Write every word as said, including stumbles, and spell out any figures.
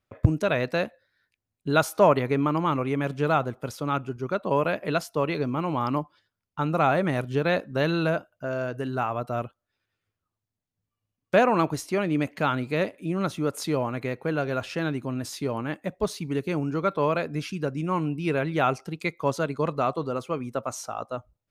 appunterete la storia che mano a mano riemergerà del personaggio giocatore e la storia che mano a mano andrà a emergere del, eh, dell'avatar. Per una questione di meccaniche, in una situazione che è quella che è la scena di connessione, è possibile che un giocatore decida di non dire agli altri che cosa ha ricordato della sua vita passata.